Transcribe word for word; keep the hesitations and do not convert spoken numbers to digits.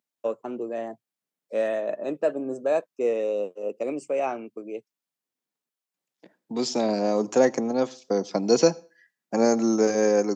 الحمد لله يعني. آه، انت بالنسبه لك آه، كلمني شويه عن كليتك. بص انا قلت لك ان انا في في هندسه. انا ال-